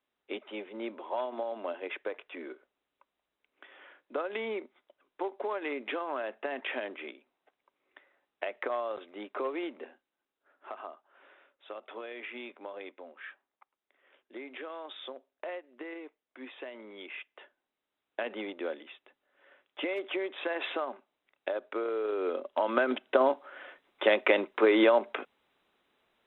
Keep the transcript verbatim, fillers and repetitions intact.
est-il venu vraiment moins respectueux. Dans les pourquoi les gens ont tant changé? À cause du COVID? Haha, c'est tragique ma réponse. Les gens sont aidés puissannistes, individualistes. Tiens-tu de cinq cents, un peu en même temps qu'un qu'un payant